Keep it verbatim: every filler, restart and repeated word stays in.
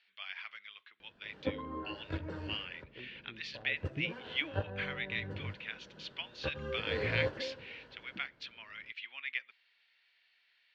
by having a look at what they do online. And this has been the Your Harrogate podcast, sponsored by Hacks. So we're back tomorrow. If you want to get the